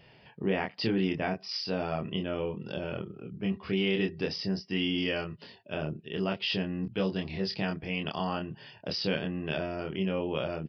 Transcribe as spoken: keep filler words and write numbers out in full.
reactivity that's um, you know uh, been created since the um, uh, election, building his campaign on a certain uh, you know uh,